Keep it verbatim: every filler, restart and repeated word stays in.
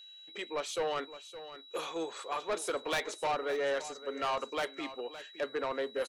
people are showing, oh, I was about to say the blackest part of their asses, but no, the black people have been on their best